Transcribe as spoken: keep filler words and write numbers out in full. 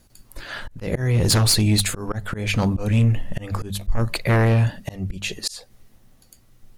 The area is also used for recreational boating and includes park area and beaches.